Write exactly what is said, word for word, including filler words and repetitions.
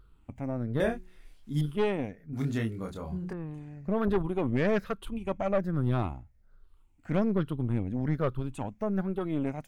나타나는 게 이게 문제인 거죠. 네. 그러면 이제 우리가 왜 사춘기가 빨라지느냐 그런 걸 조금 배워야죠. 우리가 도대체 어떤 환경이길래 사춘기